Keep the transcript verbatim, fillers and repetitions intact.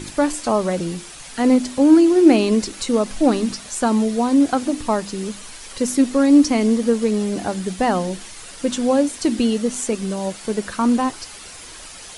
expressed already, and it only remained to appoint some one of the party to superintend the ringing of the bell, which was to be the signal for the combat